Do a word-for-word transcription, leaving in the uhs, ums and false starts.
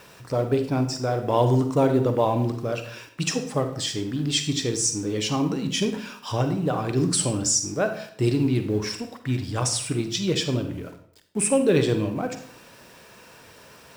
beklentiler, bağlılıklar ya da bağımlılıklar birçok farklı şey bir ilişki içerisinde yaşandığı için haliyle ayrılık sonrasında derin bir boşluk, bir yas süreci yaşanabiliyor. Bu son derece normal.